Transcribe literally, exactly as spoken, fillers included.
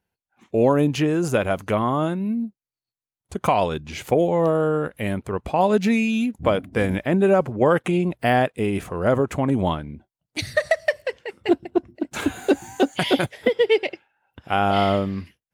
oranges that have gone to college for anthropology, but then ended up working at a Forever twenty-one. um,